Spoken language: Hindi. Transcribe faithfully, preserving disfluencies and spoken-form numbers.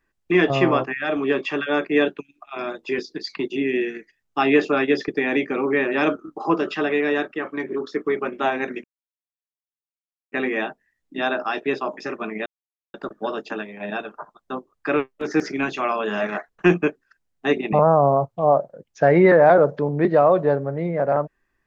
नहीं, अच्छी बात है यार, मुझे अच्छा लगा कि यार तुम अ, जिस इसकी जी आई एस आई एस की तैयारी करोगे यार, बहुत अच्छा लगेगा यार कि अपने ग्रुप से कोई बंदा अगर निकल गया यार, आई पी एस ऑफिसर बन गया, तो बहुत अच्छा लगेगा यार, मतलब गर्व से सीना चौड़ा हो जाएगा। है कि नहीं? हाँ हाँ, सही है यार, अब तुम भी जाओ जर्मनी आराम